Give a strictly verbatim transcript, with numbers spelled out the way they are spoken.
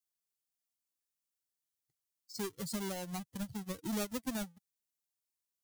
Sí, eso es lo más trágico. Y lo otro que nos